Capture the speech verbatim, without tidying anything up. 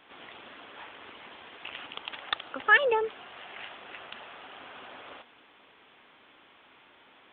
Go find him.